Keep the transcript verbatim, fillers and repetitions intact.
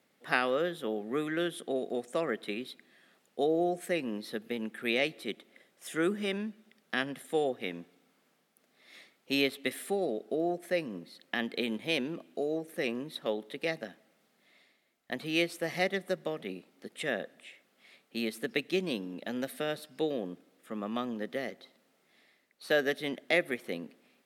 powers or rulers or authorities, all things have been created through him and for him. He is before all things, and in him all things hold together. And he is the head of the body, the church. He is the beginning and the firstborn from among the dead, so that in everything